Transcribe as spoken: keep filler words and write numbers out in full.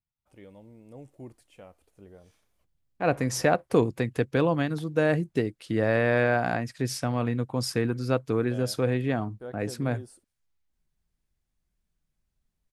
E eu não, não curto teatro, tá ligado? Cara, tem que ser ator, tem que ter pelo menos o D R T, que é a inscrição ali no Conselho dos Atores da É, sua região. pior É que isso ali mesmo. eles